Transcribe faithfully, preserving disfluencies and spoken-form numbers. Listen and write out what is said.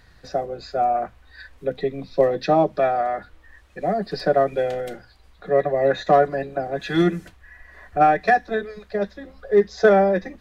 I was uh, looking for a job, uh, you know, just around the coronavirus time in uh, June. Uh, Catherine, Catherine, it's uh, I think